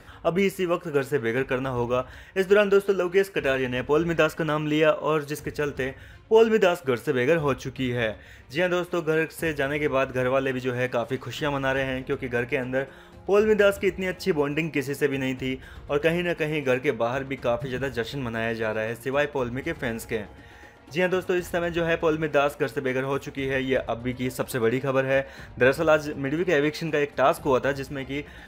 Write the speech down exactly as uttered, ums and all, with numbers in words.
अभी इसी वक्त घर से बेघर करना होगा। इस दौरान दोस्तों लोकेश कटारिया ने पौलमी दास का नाम लिया और जिसके चलते पौलमी दास घर से बेघर हो चुकी है। जी हाँ दोस्तों, घर से जाने के बाद घर वाले भी जो है काफ़ी खुशियाँ मना रहे हैं, क्योंकि घर के अंदर पौलमी दास की इतनी अच्छी बॉन्डिंग किसी से भी नहीं थी और कहीं ना कहीं घर के बाहर भी काफ़ी ज़्यादा जश्न मनाया जा रहा है सिवाय पौलमी के फैंस के। जी हाँ दोस्तों, इस समय जो है पौलमी दास घर से बेघर हो चुकी है, ये अभी की सबसे बड़ी खबर है। दरअसल आज मिडवीक एविक्शन का एक टास्क हुआ था जिसमें कि